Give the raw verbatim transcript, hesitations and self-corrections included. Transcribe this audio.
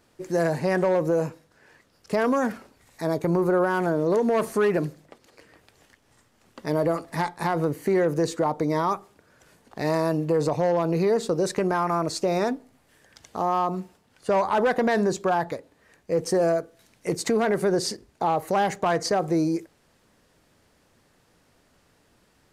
The handle of the camera, and I can move it around in a little more freedom. And I don't ha have a fear of this dropping out. And there's a hole under here, so this can mount on a stand. Um, so I recommend this bracket. It's a it's two hundred dollars for the uh, flash by itself. The